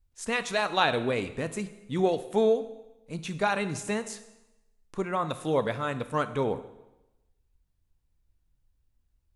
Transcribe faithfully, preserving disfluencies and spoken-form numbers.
Snatch that light away, Betsy, you old fool. Ain't you got any sense? Put it on the floor behind the front door.